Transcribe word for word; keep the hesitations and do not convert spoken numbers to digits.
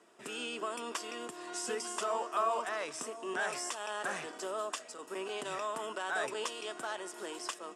B one two six oh oh eight sitting outside of the door, so bring it on. By the way, your body's placed for